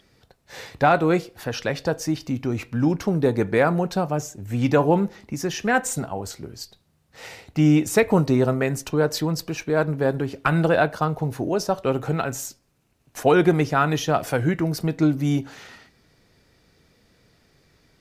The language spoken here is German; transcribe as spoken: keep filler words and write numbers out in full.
Dadurch verschlechtert sich die Durchblutung der Gebärmutter, was wiederum diese Schmerzen auslöst. Die sekundären Menstruationsbeschwerden werden durch andere Erkrankungen verursacht oder können als Folge mechanischer Verhütungsmittel wie